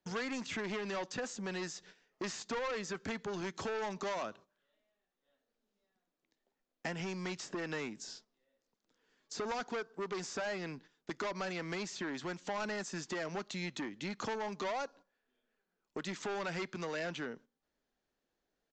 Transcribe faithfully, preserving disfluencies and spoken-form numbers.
reading through here in the Old Testament is, is stories of people who call on God. And he meets their needs. So like what we've been saying in the God, Money and Me series, when finance is down, what do you do? Do you call on God? Or do you fall in a heap in the lounge room?